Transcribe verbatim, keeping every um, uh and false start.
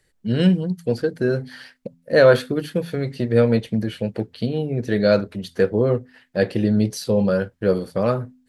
Uhum, com certeza. É, eu acho que o último filme que realmente me deixou um pouquinho intrigado de terror é aquele Midsommar, já ouviu falar?